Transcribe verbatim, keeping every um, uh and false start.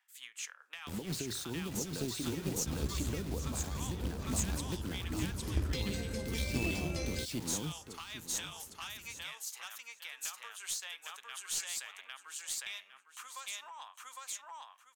future. Now, bỗng rơi xuống bỗng rơi xuống một lời xin lỗi muộn màng rất là mong rất là nóng. Tôi tôi tôi xin lỗi. Nothing against him. Numbers are saying what the numbers are saying. And prove us wrong. Prove us wrong.